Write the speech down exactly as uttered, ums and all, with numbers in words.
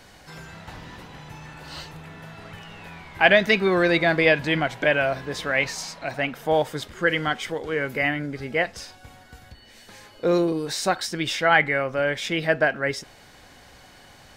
I don't think we were really going to be able to do much better this race. I think fourth was pretty much what we were going to get. Ooh, sucks to be Shy Girl though. She had that race.